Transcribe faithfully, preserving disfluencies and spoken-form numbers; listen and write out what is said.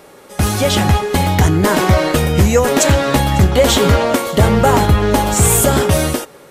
Yesha Anna Yota Deshi Damba Sa